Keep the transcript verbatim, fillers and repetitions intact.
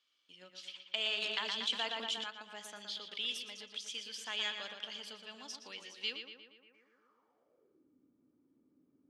É, a gente vai continuar conversando sobre isso, mas eu preciso sair agora para resolver umas coisas, viu?